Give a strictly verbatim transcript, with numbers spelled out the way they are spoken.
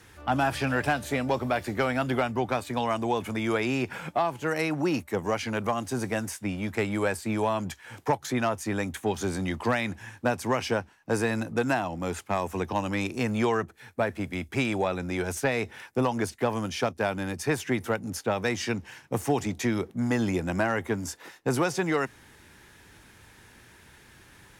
I'm Afshin Rattansi, and welcome back to Going Underground, broadcasting all around the world from the U A E. After a week of Russian advances against the U K U S E U armed proxy Nazi-linked forces in Ukraine, that's Russia, as in the now most powerful economy in Europe by P P P, while in the U S A, the longest government shutdown in its history threatened starvation of forty-two million Americans. As Western Europe